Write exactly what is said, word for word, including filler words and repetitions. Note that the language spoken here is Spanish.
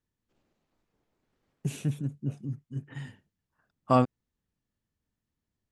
Ob